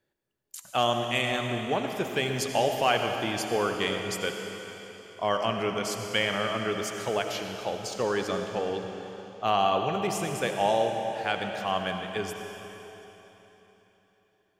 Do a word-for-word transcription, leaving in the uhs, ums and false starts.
Um, and one of the things, all five of these horror games that are under this banner, under this collection called Stories Untold, uh, one of these things they all have in common is